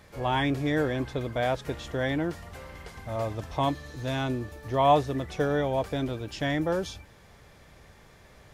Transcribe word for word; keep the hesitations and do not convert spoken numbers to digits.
line here into the basket strainer. Uh, the pump then draws the material up into the chambers.